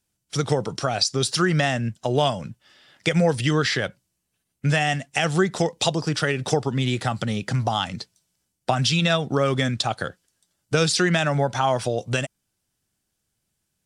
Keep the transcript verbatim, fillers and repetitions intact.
for the corporate press. Those three men alone get more viewership than every cor- publicly traded corporate media company combined. Bongino, Rogan, Tucker. Those three men are more powerful than